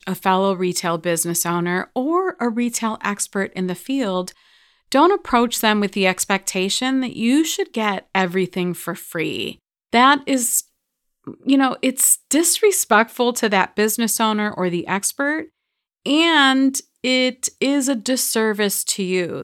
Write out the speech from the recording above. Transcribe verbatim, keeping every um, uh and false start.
a fellow retail business owner, or a retail expert in the field, don't approach them with the expectation that you should get everything for free. That is, you know, it's disrespectful to that business owner or the expert, and it is a disservice to you.